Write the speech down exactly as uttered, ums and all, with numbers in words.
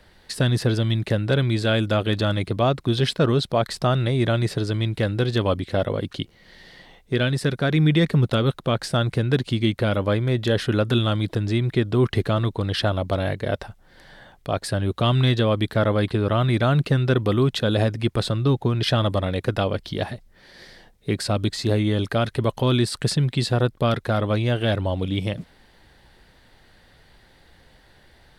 پاکستانی سرزمین کے اندر میزائل داغے جانے کے بعد گزشتہ روز پاکستان نے ایرانی سرزمین کے اندر جوابی کارروائی کی۔ ایرانی سرکاری میڈیا کے مطابق پاکستان کے اندر کی گئی کارروائی میں جیش العدل نامی تنظیم کے دو ٹھکانوں کو نشانہ بنایا گیا تھا۔ پاکستانی حکام نے جوابی کارروائی کے دوران ایران کے اندر بلوچ علیحدگی پسندوں کو نشانہ بنانے کا دعویٰ کیا ہے۔ ایک سابق سی آئی اے اہلکار کے بقول اس قسم کی سرحد پار کارروائیاں غیر معمولی ہیں۔